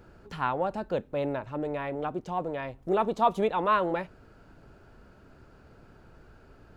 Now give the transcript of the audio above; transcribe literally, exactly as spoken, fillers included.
ถามว่าถ้าเกิดเป็นอ่ะทำยังไงมึงรับผิดชอบยังไงมึงรับผิดชอบชีวิตอาม่ามึงไหม